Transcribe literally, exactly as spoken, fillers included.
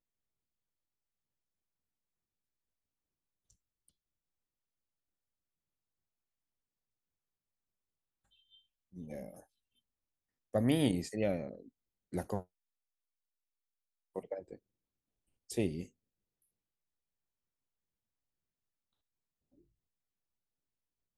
Ya. Para mí sería la cosa importante. Sí,